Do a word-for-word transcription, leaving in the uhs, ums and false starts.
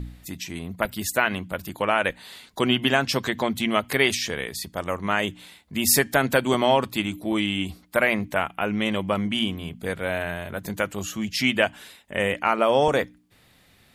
in Pakistan in particolare, con il bilancio che continua a crescere. Si parla ormai di settantadue morti, di cui trenta almeno bambini, per eh, l'attentato suicida eh, a Lahore.